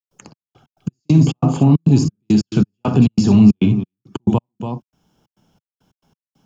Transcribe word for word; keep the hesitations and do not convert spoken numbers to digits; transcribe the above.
The same platform is the base for the Japanese-only Toba Box.